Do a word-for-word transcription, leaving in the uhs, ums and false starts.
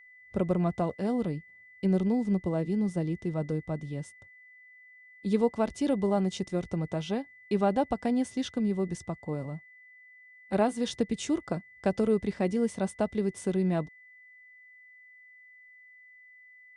Пробормотал Элрой и нырнул в наполовину залитый водой подъезд. Его квартира была на четвертом этаже, и вода пока не слишком его беспокоила. Разве что печурка, которую приходилось растапливать сырыми облаками.